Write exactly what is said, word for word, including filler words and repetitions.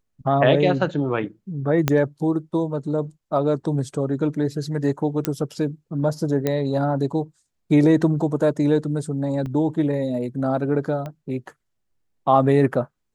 हाँ है क्या भाई। सच में भाई? भाई जयपुर तो मतलब अगर तुम हिस्टोरिकल प्लेसेस में देखोगे तो सबसे मस्त जगह है यहाँ। देखो किले, तुमको पता है किले तुमने सुनने हैं, यहाँ दो किले हैं, एक नाहरगढ़ का, एक आमेर का।